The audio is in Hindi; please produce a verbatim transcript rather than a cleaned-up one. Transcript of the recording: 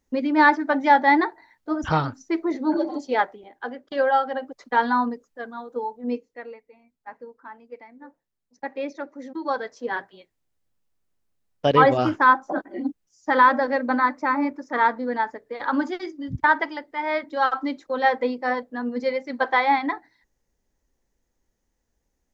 धीमी आंच में पक जाता है ना, तो उसकी हाँ। उससे खुशबू बहुत अच्छी आती है। अगर केवड़ा वगैरह कुछ डालना हो, मिक्स करना हो तो वो भी मिक्स कर लेते हैं, ताकि वो खाने के टाइम ना उसका टेस्ट और खुशबू बहुत अच्छी आती है। अरे और इसके वाह। साथ साथ सलाद अगर बना चाहे तो सलाद भी बना सकते हैं। अब मुझे जहाँ तक लगता है, जो आपने छोला दही का मुझे रेसिपी बताया है ना,